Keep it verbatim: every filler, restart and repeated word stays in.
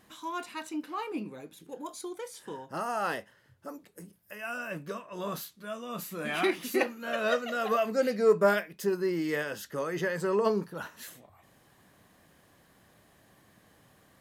Hard hat and climbing ropes. What, what's all this for? Aye. I'm, I've got lost, I lost the accent now, haven't I? But I'm going to go back to the uh, Scottish. It's a long class.